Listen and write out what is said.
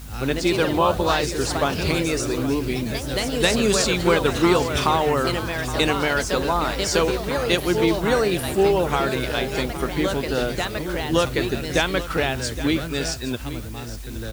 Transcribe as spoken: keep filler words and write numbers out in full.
When it's either mobilized or spontaneously moving, then you see where the real power in America lies. So it would be really foolhardy, I think, for people to look at the Democrats' weakness in the